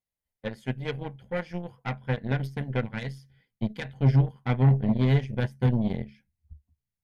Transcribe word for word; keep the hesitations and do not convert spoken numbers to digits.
Elle se déroule trois jours après l'Amstel Gold Race et quatre jours avant Liège-Bastogne-Liège.